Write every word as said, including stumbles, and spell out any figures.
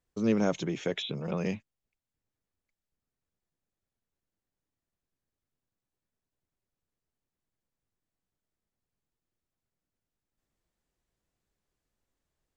Doesn't even have to be fiction, really.